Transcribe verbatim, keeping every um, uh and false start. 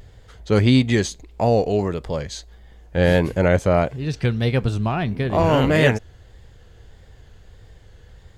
So he just all over the place. And and I thought... He just couldn't make up his mind, could he? Oh, man.